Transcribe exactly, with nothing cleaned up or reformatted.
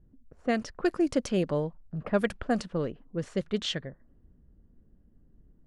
Sent quickly to table and covered plentifully with sifted sugar.